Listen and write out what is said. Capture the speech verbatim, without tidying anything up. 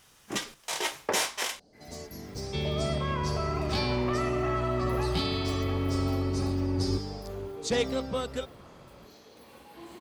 Take a book of